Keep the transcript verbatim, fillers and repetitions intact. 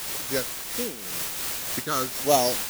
Yeah. Hmm. Because... Well...